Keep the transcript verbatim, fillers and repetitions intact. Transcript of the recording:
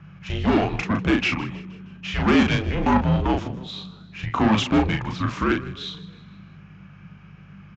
She yawned perpetually. She read innumerable novels. She corresponded with her friends.